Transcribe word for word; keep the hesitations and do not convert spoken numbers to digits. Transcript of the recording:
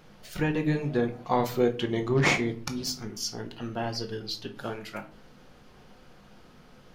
Fredegund then offered to negotiate peace and sent ambassadors to Gondra.